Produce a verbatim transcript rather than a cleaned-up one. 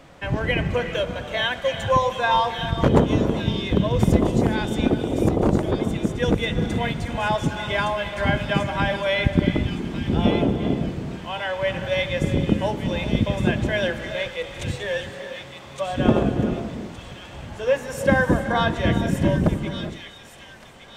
And we're going to put the mechanical twelve valve in the oh six chassis. You can still get twenty-two miles to the gallon driving down the highway um, on our way to Vegas. Hopefully, pulling that trailer if we make it, we should. But uh, so this is the start of our project. This is